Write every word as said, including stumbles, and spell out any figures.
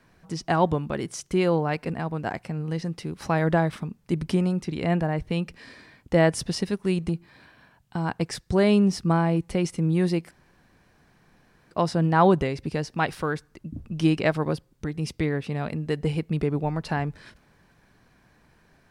this album, but it's still like an album that I can listen to Fly or Die from the beginning to the end. And I think that specifically the uh, explains my taste in music also nowadays, because my first gig ever was Britney Spears, you know, in the, the Hit Me Baby One More Time.